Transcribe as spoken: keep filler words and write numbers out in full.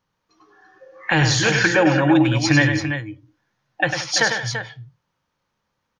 Azul fell-awen a wid yettnadin, ad tettafem.